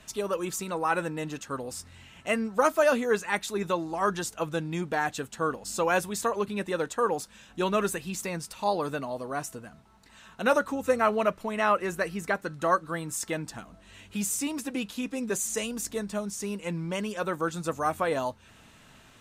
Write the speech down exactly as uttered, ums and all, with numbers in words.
scale that we've seen a lot of the Ninja Turtles. And Raphael here is actually the largest of the new batch of turtles. So as we start looking at the other turtles, you'll notice that he stands taller than all the rest of them. Another cool thing I want to point out is that he's got the dark green skin tone. He seems to be keeping the same skin tone seen in many other versions of Raphael.